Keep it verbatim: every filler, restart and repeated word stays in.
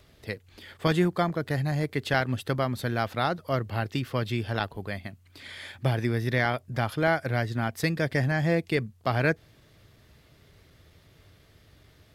थे। फौजी हुकाम का कहना है कि चार मुश्तबा मुसल्लह अफराद और भारतीय फौजी हलाक हो गए हैं। भारतीय वज़ीर दाखिला राजनाथ सिंह का कहना है कि भारत